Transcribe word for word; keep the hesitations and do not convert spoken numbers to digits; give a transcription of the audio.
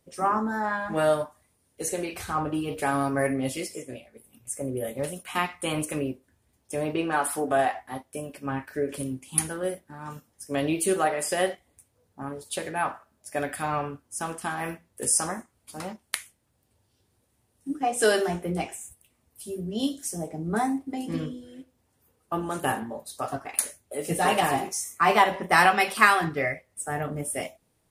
drama. Well, it's gonna be comedy, a drama, murder mysteries. It's gonna be everything. It's gonna be like everything packed in. It's gonna be it's gonna be a big mouthful, but I think my crew can handle it. Um, it's gonna be on YouTube, like I said. Um, just check it out. It's gonna come sometime this summer. So yeah. Okay, so in like the next few weeks, or like a month, maybe. Mm. A month at most, but okay. Because I got I got to put that on my calendar so I don't miss it.